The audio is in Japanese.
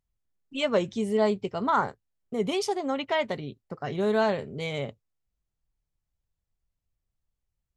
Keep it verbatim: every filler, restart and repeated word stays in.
言えば行きづらいっていうか、まあ、ね、電車で乗り換えたりとかいろいろあるんで、